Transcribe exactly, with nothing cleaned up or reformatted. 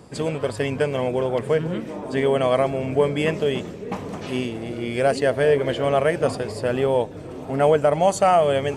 El segundo o tercer intento, no me acuerdo cuál fue, uh-huh. Así que bueno, agarramos un buen viento y, y, y gracias a Fede que me llevó en la recta, se, salió una vuelta hermosa, obviamente